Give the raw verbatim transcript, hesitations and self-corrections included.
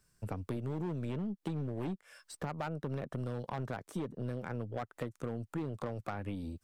Vòng pì nô rùa miến tinh mũi, Star ban tùm nẹ tùm nông on rạ chiết nâng ăn vọt cách prong priêng prong Paris.